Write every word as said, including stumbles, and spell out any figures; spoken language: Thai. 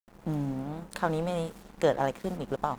อืมคราวนี้ไม่เกิดอะไรขึ้นอีกหรือเปล่า